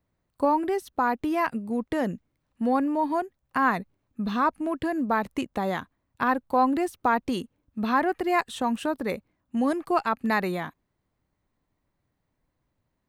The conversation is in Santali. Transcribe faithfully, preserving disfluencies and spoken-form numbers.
ᱠᱚᱝᱜᱨᱮᱥ ᱯᱟᱨᱴᱤᱭᱟᱜ ᱜᱩᱴᱟᱹᱱ ᱢᱚᱱᱢᱳᱦᱚᱱ ᱟᱨ ᱵᱷᱟᱵᱽᱢᱩᱴᱷᱟᱹᱱ ᱵᱟᱹᱲᱛᱤᱜ ᱛᱟᱭᱟ ᱟᱨ ᱠᱚᱝᱜᱨᱮᱥ ᱯᱟᱨᱴᱤ ᱵᱷᱟᱨᱚᱛ ᱨᱮᱭᱟᱜ ᱥᱚᱝᱥᱚᱫ ᱨᱮ ᱢᱟᱹᱱ ᱠᱚ ᱟᱯᱱᱟᱨ ᱮᱭᱟ ᱾